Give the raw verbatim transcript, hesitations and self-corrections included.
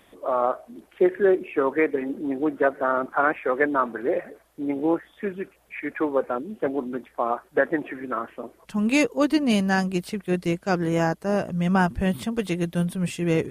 아 케슬 쇼게된 인구 잡단 하나 쇼게 남블레 인구 수주 슈튜버단 전부 미치파 배팅 주비나서 정기 오디네 난기 집교대 갑려야다 메마 편침부지게 돈좀 쉬베